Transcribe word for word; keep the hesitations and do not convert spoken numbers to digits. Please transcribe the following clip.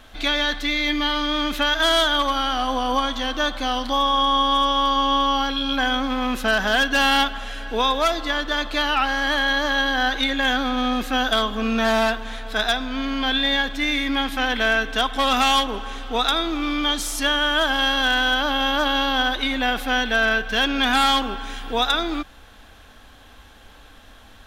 يتيما فآوى ووجدك ضالا فهدى ووجدك عائلا فأغنى فأما اليتيم فلا تقهر وأما السائل فلا تنهر وأما